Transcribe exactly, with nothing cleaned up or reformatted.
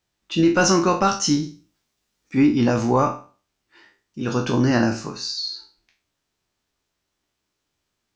Tu n'es pas encore parti. Puis il avoua, il retournait à la fosse.